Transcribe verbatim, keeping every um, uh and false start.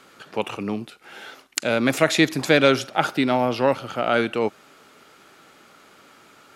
wordt genoemd. Uh, mijn fractie heeft in tweeduizend achttien al haar zorgen geuit over